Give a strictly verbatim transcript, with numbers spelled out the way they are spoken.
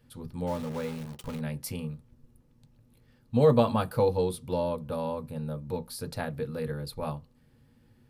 So with more on the way in twenty nineteen. More about my co-host, Blog Dog, and the books a tad bit later as well.